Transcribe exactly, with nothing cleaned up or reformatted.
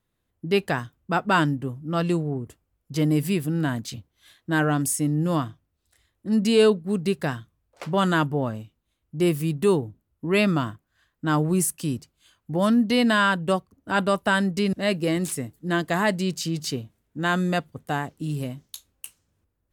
dịka Kpakpando Nollywood, Genevieve Nnaji na Ramsey Nouah. Ndị egwu dịka Burna Boy, Davido, Rema na Wizkid bụ ndị na-adọta ndị na-ege ntị na nka ha dị iche iche na mmepụta ihe.